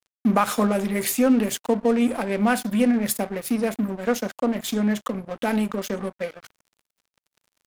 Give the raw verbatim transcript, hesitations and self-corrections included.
Bajo la dirección de Scopoli, además, vienen establecidas numerosas conexiones con botánicos europeos.